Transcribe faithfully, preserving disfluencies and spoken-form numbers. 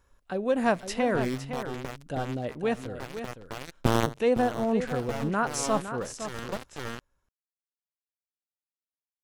I would have tarried that night with her, but they that owned her would not suffer it.